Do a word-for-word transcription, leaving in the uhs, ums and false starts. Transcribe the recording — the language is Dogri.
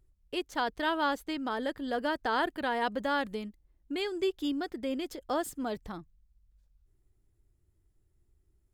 एह् छात्रावास दे मालक लगातार कराया बधाऽ 'रदे न, में उं'दी कीमत देने च असमर्थ आं।